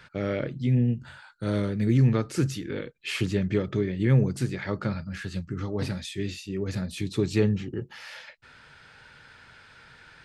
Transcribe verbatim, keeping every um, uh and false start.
呃应呃那个用到自己的时间比较多一点，因为我自己还要干很多事情，比如说我想学习，我想去做兼职，